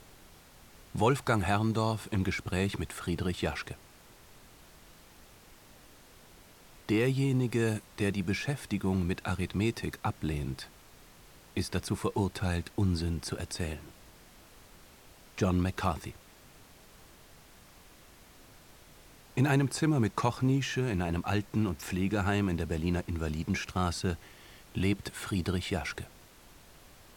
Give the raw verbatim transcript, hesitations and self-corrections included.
Wolfgang Herrndorf im Gespräch mit Friedrich Jaschke. Derjenige, der die Beschäftigung mit Arithmetik ablehnt, ist dazu verurteilt, Unsinn zu erzählen. John McCarthy. In einem Zimmer mit Kochnische in einem Alten- und Pflegeheim in der Berliner Invalidenstraße lebt Friedrich Jaschke.